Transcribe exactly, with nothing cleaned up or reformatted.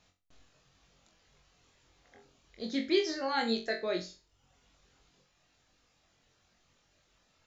и кипит желаний такой